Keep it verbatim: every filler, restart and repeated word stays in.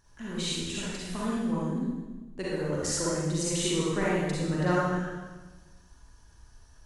I wish you'd try to find one, the girl exclaimed as if she were praying to the Madonna.